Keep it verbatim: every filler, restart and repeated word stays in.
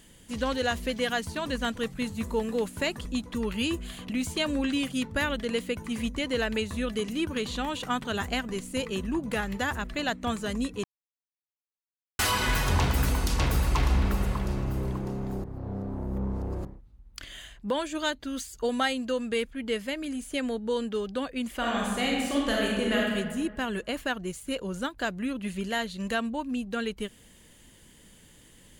Le président de la Fédération des entreprises du Congo, F E C, Ituri, Lucien Mouliri, parle de l'effectivité de la mesure de libre-échange entre la R D C et l'Ouganda après la Tanzanie et Bonjour à tous. Au Maïndombe, plus de vingt miliciens Mobondo, dont une femme enceinte, sont arrêtés mercredi par le F R D C aux encablures du village Ngambomi dans les territoires.